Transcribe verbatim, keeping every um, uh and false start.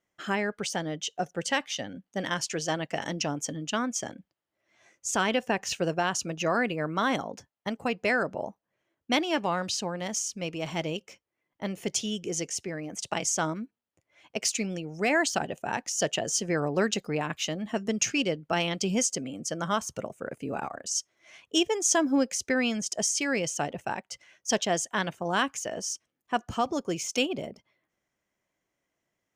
higher percentage of protection than AstraZeneca and Johnson and Johnson. Side effects for the vast majority are mild and quite bearable. Many have arm soreness, maybe a headache, and fatigue is experienced by some. Extremely rare side effects, such as severe allergic reaction, have been treated by antihistamines in the hospital for a few hours. Even some who experienced a serious side effect, such as anaphylaxis, have publicly stated